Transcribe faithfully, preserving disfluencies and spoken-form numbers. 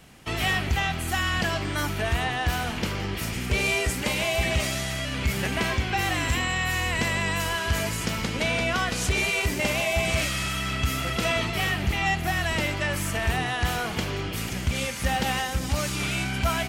Én nem száradna fel, bízni, de nem felelsz. Néha sírnék, hogy könnyen miért felejtesz el. Csak képzelem, hogy itt vagy